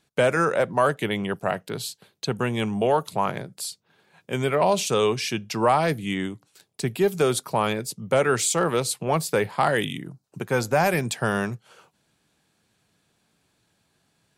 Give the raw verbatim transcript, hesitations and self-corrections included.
better at marketing your practice to bring in more clients. And that it also should drive you to give those clients better service once they hire you, because that in turn